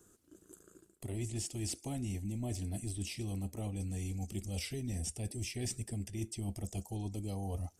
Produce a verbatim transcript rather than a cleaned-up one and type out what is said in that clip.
Правительство Испании внимательно изучило направленное ему приглашение стать участником Третьего протокола договора.